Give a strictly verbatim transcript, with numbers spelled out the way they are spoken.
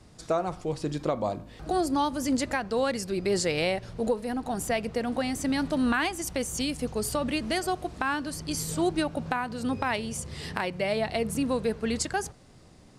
Está na força de trabalho. Com os novos indicadores do I B G E, o governo consegue ter um conhecimento mais específico sobre desocupados e subocupados no país. A ideia é desenvolver políticas